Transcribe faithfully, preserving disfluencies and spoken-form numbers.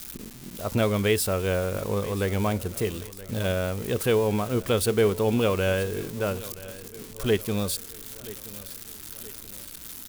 att någon visar och, och lägger manken till. Jag tror om man upplever sig bo i ett område där politikerna